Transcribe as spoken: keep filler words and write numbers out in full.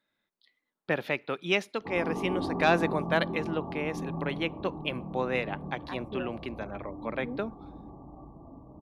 Perfecto. Y esto que recién nos acabas de contar es lo que es el proyecto Empodera, aquí en Así es. Tulum, Quintana Roo, Ujú. ¿correcto?